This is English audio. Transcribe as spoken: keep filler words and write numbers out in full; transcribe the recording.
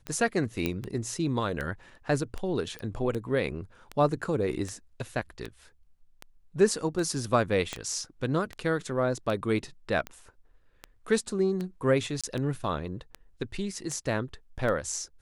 The second theme, in C minor, has a Polish and poetic ring, while the coda is effective. This opus is vivacious, but not characterized by great depth. Crystalline, gracious, and refined, the piece is stamped Paris,